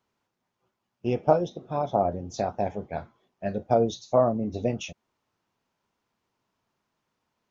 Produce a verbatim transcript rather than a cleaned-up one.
He opposed apartheid in South Africa and opposed foreign intervention.